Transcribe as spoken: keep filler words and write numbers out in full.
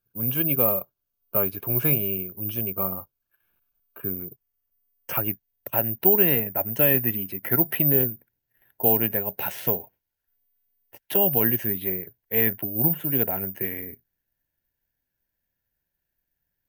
운준이가, 나 이제 동생이 운준이가 그 자기 반 또래 남자애들이 이제 괴롭히는 거를 내가 봤어. 저 멀리서 이제 애 뭐 울음소리가 나는데